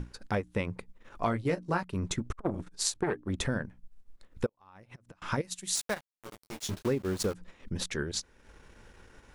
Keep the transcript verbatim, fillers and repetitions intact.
I think, are yet lacking to prove spirit return, though I have the highest respect for the patient labors of Misters